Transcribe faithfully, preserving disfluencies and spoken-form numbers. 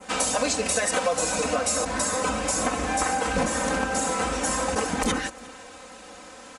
Обычная китайская бабушка рубашка.